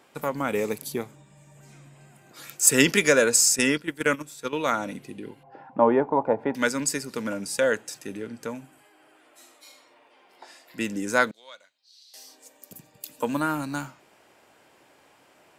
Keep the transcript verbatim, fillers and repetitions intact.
pra amarela aqui, ó. Sempre, galera, sempre virando o celular, entendeu? Não, eu ia colocar efeito, mas eu não sei se eu tô mirando certo, entendeu? Então, beleza, agora vamos na, na...